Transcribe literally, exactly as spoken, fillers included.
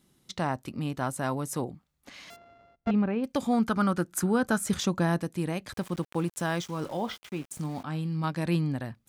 bestätigt mir das auch so. Im Reto kommt aber noch dazu, dass sich schon der Direktor von der Polizeischule Ostschweiz noch an ihn mag erinnern.